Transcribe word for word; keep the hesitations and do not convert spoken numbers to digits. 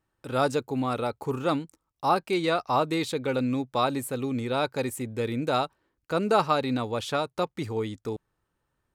ರಾಜಕುಮಾರ ಖುರ್ರಂ ಆಕೆಯ ಆದೇಶಗಳನ್ನು ಪಾಲಿಸಲು ನಿರಾಕರಿಸಿದ್ದರಿಂದ ಕಂದಹಾರಿನ ವಶ ತಪ್ಪಿಹೋಯಿತು.